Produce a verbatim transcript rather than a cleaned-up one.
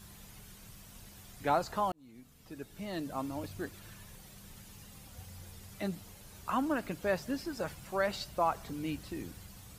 God is calling you to depend on the Holy Spirit. And I'm going to confess, this is a fresh thought to me too.